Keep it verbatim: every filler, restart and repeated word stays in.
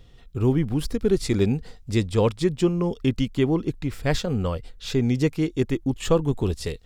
রবি বুঝতে পেরেছিলেন যে, জর্জের জন্য এটি কেবল একটি ফ্যাশন নয়, সে নিজেকে এতে উৎসর্গ করেছে।